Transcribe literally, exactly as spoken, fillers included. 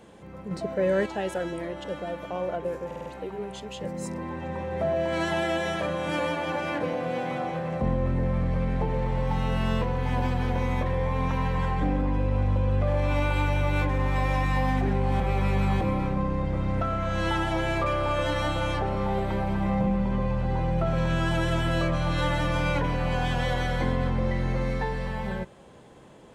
and to prioritize our marriage above all other earthly relationships.